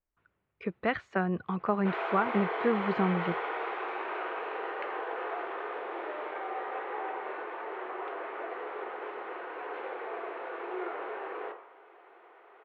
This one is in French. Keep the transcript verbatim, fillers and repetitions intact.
Que personne, encore une fois, ne peut vous enlever.